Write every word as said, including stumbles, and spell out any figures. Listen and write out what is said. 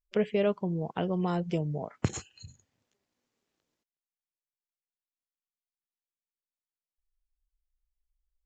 prefiero como algo más de humor.